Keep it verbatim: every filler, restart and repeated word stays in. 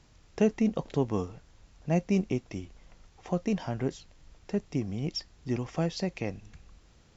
thirteen October nineteen eighty, fourteen hundred thirty minutes zero five second.